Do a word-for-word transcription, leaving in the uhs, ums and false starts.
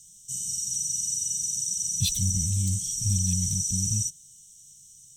Ich grabe ein Loch in den lehmigen Boden